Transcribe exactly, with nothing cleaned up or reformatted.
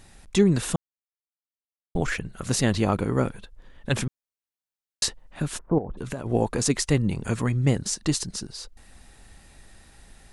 during the portion of the Santiago Road, and for many have thought of that walk as extending over immense distances.